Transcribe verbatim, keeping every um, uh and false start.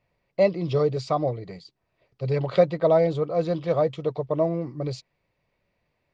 and enjoy the summer holidays. The Democratic Alliance would urgently write to the Kopanong municipality